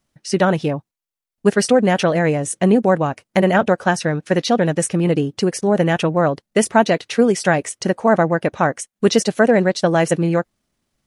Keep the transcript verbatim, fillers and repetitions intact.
Sue Donahue. With restored natural areas, a new boardwalk, and an outdoor classroom for the children of this community to explore the natural world, this project truly strikes to the core of our work at Parks, which is to further enrich the lives of New York.